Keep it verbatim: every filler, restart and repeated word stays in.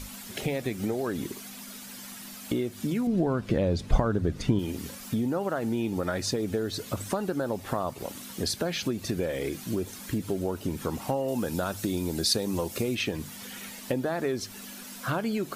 can't ignore you. If you work as part of a team, you know what I mean when I say there's a fundamental problem, especially today with people working from home and not being in the same location. And that is, how do you